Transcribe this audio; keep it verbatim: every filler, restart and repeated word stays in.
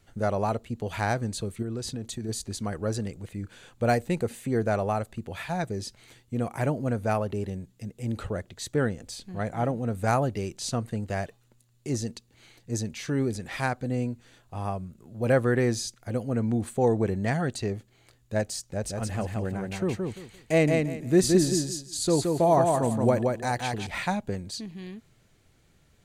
that a lot of people have. And so if you're listening to this, this might resonate with you. But I think a fear that a lot of people have is, you know, I don't want to validate an, an incorrect experience, mm-hmm. right? I don't want to validate something that isn't isn't true, isn't happening, um, whatever it is. I don't want to move forward with a narrative that's that's, that's unhealthy, unhealthy or not, true. true. And, and this, this is so, so far, far from, from what, what actually happens. Mm-hmm.